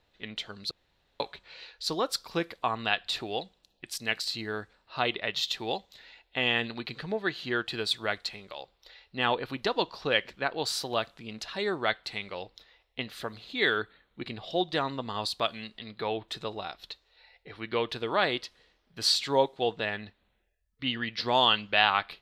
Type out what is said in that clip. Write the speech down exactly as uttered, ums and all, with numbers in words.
in terms of stroke. So let's click on that tool. It's next to your hide edge tool, and we can come over here to this rectangle. Now if we double click, that will select the entire rectangle, and from here we can hold down the mouse button and go to the left. If we go to the right, the stroke will then be redrawn back